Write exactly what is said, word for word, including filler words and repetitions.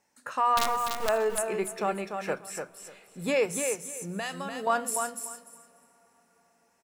Cars, clothes, electronic trips. Yes, Mammon wants